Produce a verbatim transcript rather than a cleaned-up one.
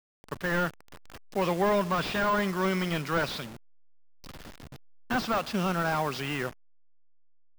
prepare for the world by showering, grooming, and dressing. That's about two hundred hours a year.